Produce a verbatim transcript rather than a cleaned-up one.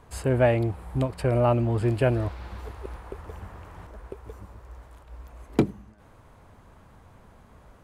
surveying nocturnal animals in general.